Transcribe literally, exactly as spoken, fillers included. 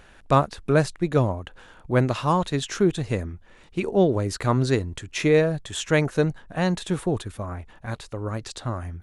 But, blessed be God, when the heart is true to him, he always comes in to cheer, to strengthen, and to fortify at the right time.